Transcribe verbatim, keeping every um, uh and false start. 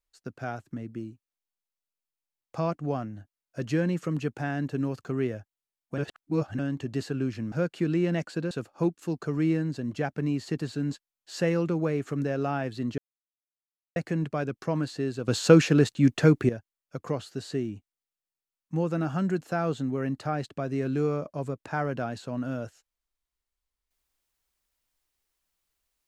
as the path may be. Part one. A journey from Japan to North Korea, where we'll learn to disillusion. Herculean exodus of hopeful Koreans and Japanese citizens sailed away from their lives in Japan, beckoned by the promises of a socialist utopia across the sea. More than a hundred thousand were enticed by the allure of a paradise on earth.